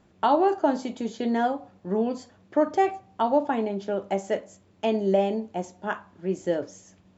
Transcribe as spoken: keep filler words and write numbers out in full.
Our constitutional rules protect our financial assets and land as part reserves.